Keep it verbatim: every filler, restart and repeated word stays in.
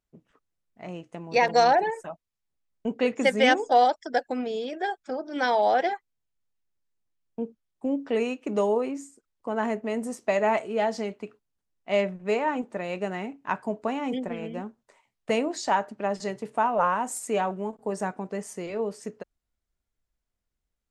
Eita, E mudou muito agora só. Um você vê a cliquezinho, foto da comida, tudo na hora. um, um clique, dois, quando a gente menos espera e a gente é, vê a entrega, né? Acompanha a Uhum. entrega. Tem o chat para a gente falar se alguma coisa aconteceu, se